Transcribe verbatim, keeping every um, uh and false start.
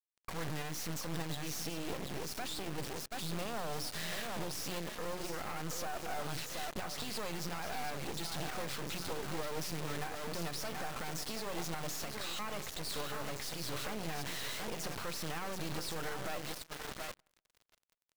coordinates, and sometimes we see, especially with especially males, we'll see an earlier onset of, now schizoid is not, uh, just to be clear for people who are listening who are not, don't have psych background, schizoid is not a psychotic disorder like schizophrenia, it's a personality disorder, but